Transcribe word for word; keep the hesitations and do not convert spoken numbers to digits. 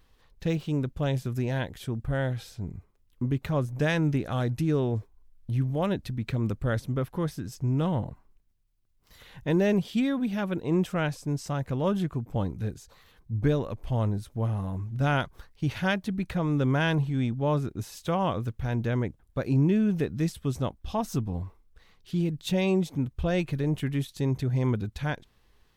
taking the place of the actual person, because then the ideal, you want it to become the person, but of course it's not. And then here we have an interesting psychological point that's built upon as well, that he had to become the man who he was at the start of the pandemic, but he knew that this was not possible. He had changed, and the plague had introduced into him a detachment